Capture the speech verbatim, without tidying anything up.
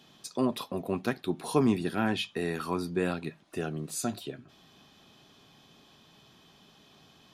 entre en contact au premier virage et Rosberg termine cinquième.